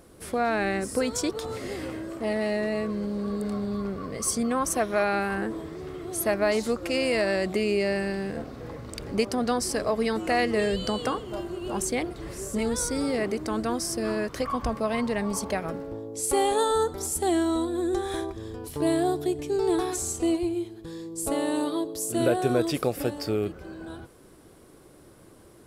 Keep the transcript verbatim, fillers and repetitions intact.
Fois euh, poétique. Euh, sinon, ça va, ça va évoquer euh, des, euh, des tendances orientales d'antan, anciennes, mais aussi euh, des tendances euh, très contemporaines de la musique arabe. Serap, serap, la thématique, en fait, euh,